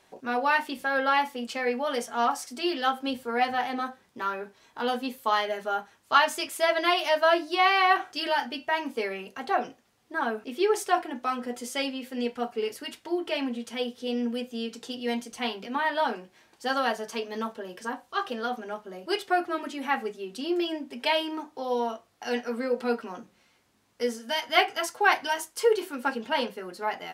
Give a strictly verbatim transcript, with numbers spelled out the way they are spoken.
My wifey fo lifey Cherry Wallace asks, do you love me forever, Emma? No. I love you five ever. Five, six, seven, eight ever, yeah! Do you like Big Bang Theory? I don't. No. If you were stuck in a bunker to save you from the apocalypse, which board game would you take in with you to keep you entertained? Am I alone? Because otherwise I'd take Monopoly, because I fucking love Monopoly. Which Pokemon would you have with you? Do you mean the game or a, a real Pokemon? Is that, that that's quite, that's two different fucking playing fields right there.